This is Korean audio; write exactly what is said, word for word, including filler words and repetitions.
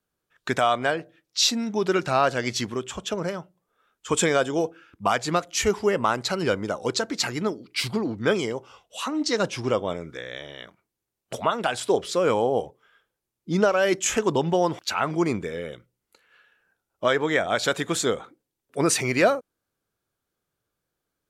그 다음날 친구들을 다 자기 집으로 초청을 해요. 초청해가지고 마지막 최후의 만찬을 엽니다. 어차피 자기는 죽을 운명이에요. 황제가 죽으라고 하는데 도망갈 수도 없어요. 이 나라의 최고 넘버원 장군인데. 아, 이보기야, 아시아티쿠스 오늘 생일이야?